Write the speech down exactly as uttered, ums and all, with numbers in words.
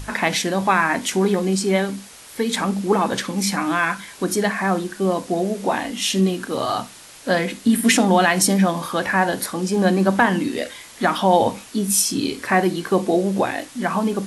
喀什的话，除了有那些非常古老的城墙啊，我记得还有一个博物馆是那个呃伊夫圣罗兰先生和他的曾经的那个伴侣，然后一起开的一个博物馆，然后那个